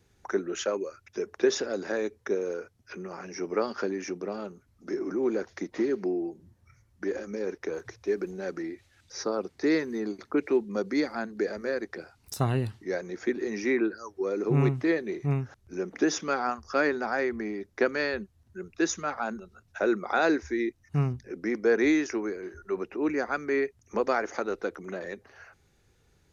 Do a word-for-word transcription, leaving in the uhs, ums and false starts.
كله سوا. بتسأل هيك إنه عن جبران خليل جبران، بيقولوا لك كتابه بأمريكا، كتاب النبي صار تاني الكتب مبيعا بأمريكا. صحيح. يعني في الإنجيل الأول هو الثاني. لم تسمع عن قايل نعيمي كمان، لم تسمع عن هالمعالفي بباريس، وبتقول يا عمي ما بعرف حضرتك منين،